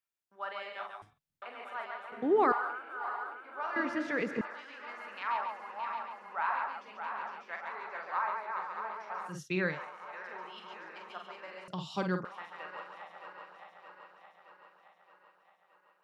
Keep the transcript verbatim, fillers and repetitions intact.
what if, and it's like, or your brother or sister is completely missing out on radically changing the trajectory of their life because you don't trust the spirit to lead you in something that is one hundred percent